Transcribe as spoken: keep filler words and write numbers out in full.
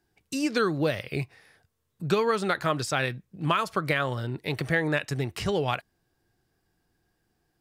Either way, Go Rosen dot com decided miles per gallon and comparing that to then kilowatt